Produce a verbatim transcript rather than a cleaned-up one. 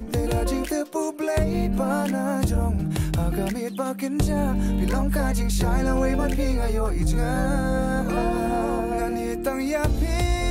내가 지금不play把那种阿个米把跟着比龙卡进晒了为满平还有一个那你当呀平